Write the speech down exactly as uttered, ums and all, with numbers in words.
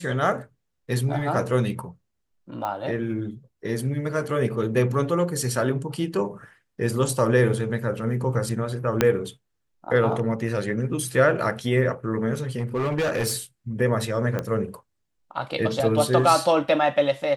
mencionar es muy Ajá, mecatrónico. vale. El, es muy mecatrónico. De pronto lo que se sale un poquito es los tableros. El mecatrónico casi no hace tableros. Pero Ajá. automatización industrial, aquí, eh, por lo menos aquí en Colombia, es demasiado mecatrónico. Ah, que- o sea, tú has tocado Entonces, todo el tema de P L C